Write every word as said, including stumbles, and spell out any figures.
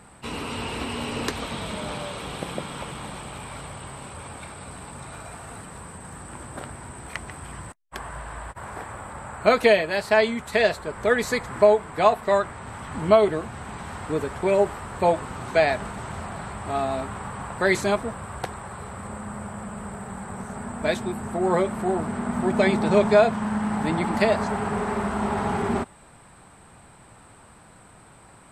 Okay, that's how you test a thirty-six volt golf cart motor with a twelve volt battery. Uh, very simple. Basically four, hook, four, four things to hook up, then you can test.